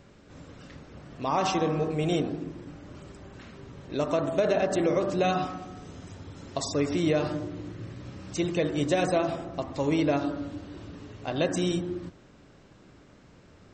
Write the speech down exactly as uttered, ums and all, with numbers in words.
معاشر المؤمنين، لقد بدأت العطلة الصيفية، تلك الإجازة الطويلة التي